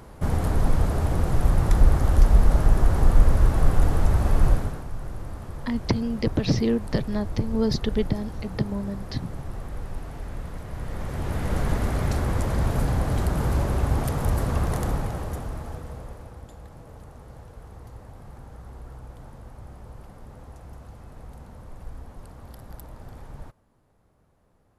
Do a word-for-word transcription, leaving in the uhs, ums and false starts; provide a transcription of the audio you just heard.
I think they perceived that nothing was to be done at the moment.